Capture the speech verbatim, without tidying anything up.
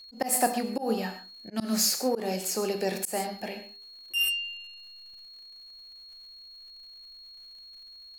Tempesta più buia non oscura il sole per sempre.